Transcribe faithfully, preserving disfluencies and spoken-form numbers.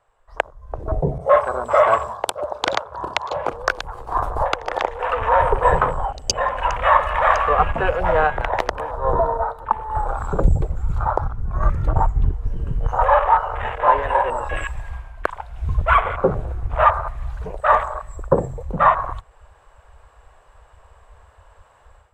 Sekarang start. So after nya ayan na din siya.